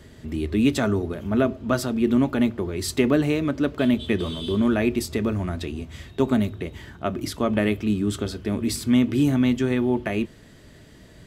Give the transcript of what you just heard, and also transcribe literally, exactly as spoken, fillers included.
दिए तो ये चालू हो गए, मतलब बस अब ये दोनों कनेक्ट हो गए। स्टेबल है मतलब कनेक्ट है, दोनों दोनों लाइट स्टेबल होना चाहिए तो कनेक्ट है। अब इसको आप डायरेक्टली यूज़ कर सकते हैं। और इसमें भी हमें जो है वो टाइप